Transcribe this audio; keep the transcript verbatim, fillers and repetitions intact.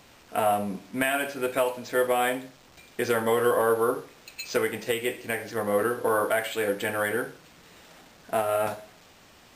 Um, mounted to the Pelton turbine is our motor arbor, so we can take it, connect it to our motor, or actually our generator. Uh,